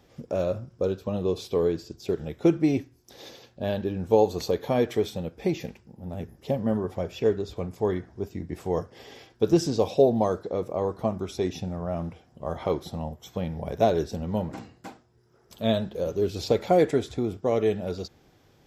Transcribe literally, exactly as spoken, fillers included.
uh, but it's one of those stories that certainly could be, and it involves a psychiatrist and a patient. And I can't remember if I've shared this one for you with you before, but this is a hallmark of our conversation around our house, and I'll explain why that is in a moment. And uh, there's a psychiatrist who was brought in as a